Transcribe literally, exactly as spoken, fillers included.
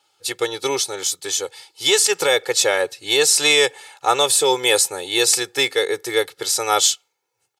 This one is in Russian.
типа не трушно или что-то еще. Если трек качает, если оно все уместно, если ты, ты как персонаж